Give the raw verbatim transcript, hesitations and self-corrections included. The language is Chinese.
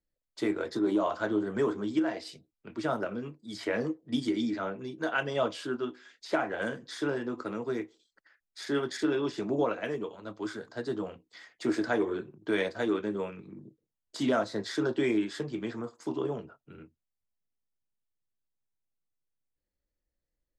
这个这个药它就是没有什么依赖性，不像咱们以前理解意义上，那那安眠药吃的都吓人，吃了都可能会吃吃了都醒不过来那种。那不是，它这种就是它有对它有那种剂量性，吃了对身体没什么副作用的。嗯。